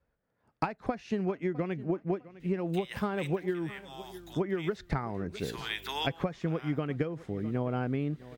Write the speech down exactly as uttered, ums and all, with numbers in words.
I question what you're going to, what, what, you know, what kind of, what your, what your risk tolerance is. I question what you're going to go for, you know what I mean?